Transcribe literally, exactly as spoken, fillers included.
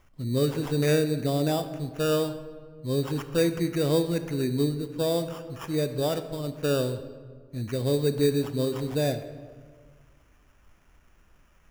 When Moses and Aaron had gone out from Pharaoh, Moses prayed to Jehovah to remove the frogs which he had brought upon Pharaoh, and Jehovah did as Moses asked.